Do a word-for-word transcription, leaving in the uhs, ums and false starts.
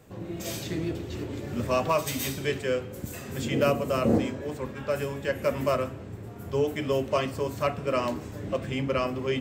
लिफाफा सी जिस विच नशीला पदार्थ सी वो सुट दिता जो चैक करन पर दो किलो पाँच सौ सठ ग्राम अफीम बरामद हुई।